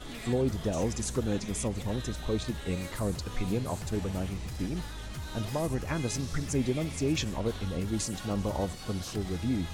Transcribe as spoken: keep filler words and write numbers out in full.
Floyd Dell's discriminating assault upon it is quoted in Current Opinion, October nineteen fifteen, and Margaret Anderson prints a denunciation of it in a recent number of Political Review.